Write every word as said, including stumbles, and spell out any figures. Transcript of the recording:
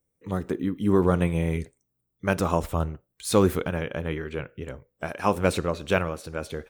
Mark, that you, you were running a mental health fund solely for, and I, I know you're a, you know, a health investor, but also generalist investor,